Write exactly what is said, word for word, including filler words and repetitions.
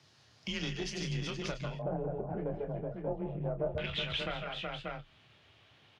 Il est destiné notamment à la population originaire.